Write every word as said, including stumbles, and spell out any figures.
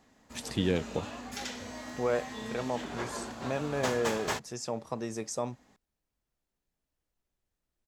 Puis trier, quoi. Ouais, vraiment plus. Même, euh, tu sais, si on prend des exemples